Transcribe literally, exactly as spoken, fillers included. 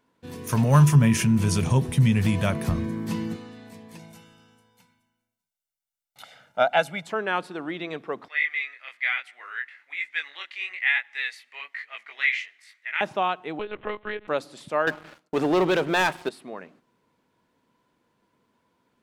For more information, visit hope community dot com. Uh, as we turn now to the reading and proclaiming of God's Word, we've been looking at this book of Galatians. And I thought it was appropriate for us to start with a little bit of math this morning.